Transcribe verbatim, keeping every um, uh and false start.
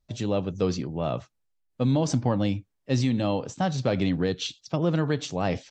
that you love with those you love. But most importantly, as you know, it's not just about getting rich. It's about living a rich life.